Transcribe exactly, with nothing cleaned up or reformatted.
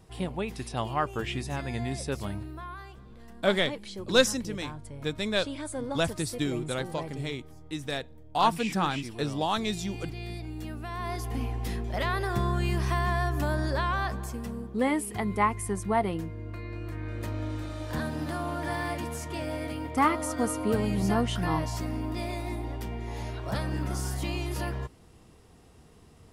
Can't wait to tell Harper she's having a new sibling. Okay, listen to me. The thing that leftists do that I fucking hate is that oftentimes, sure as long as you... Liz and Dax's wedding. Dax was feeling emotional.